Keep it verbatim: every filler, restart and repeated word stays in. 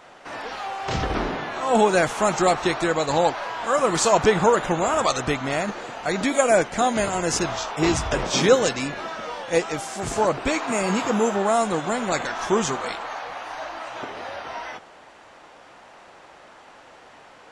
Oh, that front drop kick there by the Hulk. Earlier we saw a big hurricanrana by the big man. I do got to comment on his his agility. For, for a big man, he can move around the ring like a cruiserweight.